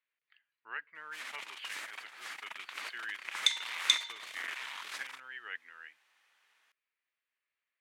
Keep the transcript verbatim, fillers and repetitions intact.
Regnery Publishing has existed as a series of companies associated with Henry Regnery.